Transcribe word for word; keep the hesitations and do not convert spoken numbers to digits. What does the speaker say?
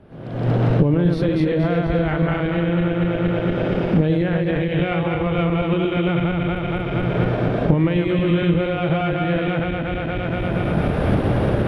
ومن سيئات أعمالنا من يهده الله فلا مضل له ومن يضلل فلا هادي له